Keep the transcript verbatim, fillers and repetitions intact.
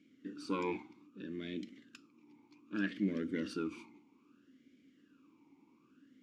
So it might act more aggressive.